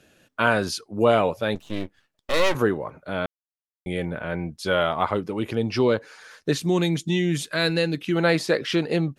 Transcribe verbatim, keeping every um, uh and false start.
as well. Thank you, everyone, uh, in, and uh, I hope that we can enjoy this morning's news and then the Q and A section in